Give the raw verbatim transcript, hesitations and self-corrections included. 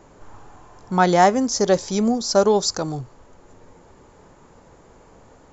малявин серафиму саровскому